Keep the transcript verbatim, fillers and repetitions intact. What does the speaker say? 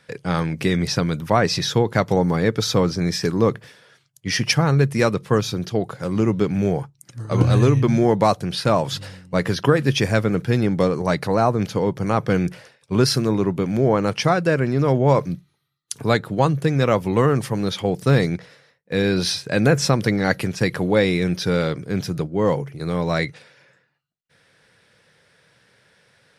um, gave me some advice. He saw a couple of my episodes and he said, look, you should try and let the other person talk a little bit more, right. a, a little bit more about themselves. Mm. Like, it's great that you have an opinion, but like allow them to open up and listen a little bit more. And I tried that, and you know what? Like, one thing that I've learned from this whole thing is, and that's something I can take away into into the world, you know, like,